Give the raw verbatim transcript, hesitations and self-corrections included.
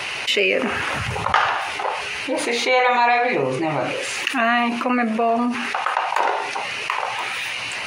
Cheiro. Esse cheiro é maravilhoso, né, Vanessa? Ai, como é bom.